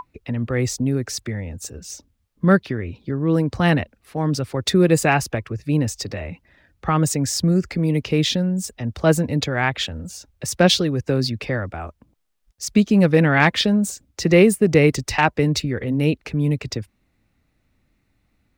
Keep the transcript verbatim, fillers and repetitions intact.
and embrace new experiences. Mercury, your ruling planet, forms a fortuitous aspect with Venus today, promising smooth communications and pleasant interactions, especially with those you care about. Speaking of interactions, today's the day to tap into your innate communicative